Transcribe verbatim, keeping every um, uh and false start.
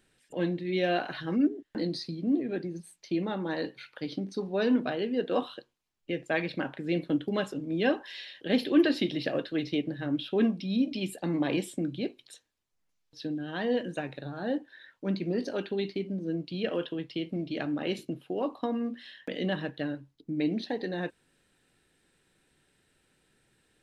Und wir haben entschieden, über dieses Thema mal sprechen zu wollen, weil wir doch, jetzt sage ich mal abgesehen von Thomas und mir, recht unterschiedliche Autoritäten haben. Schon die, die es am meisten gibt, emotional, sakral. Und die Milzautoritäten sind die Autoritäten, die am meisten vorkommen innerhalb der Menschheit, innerhalb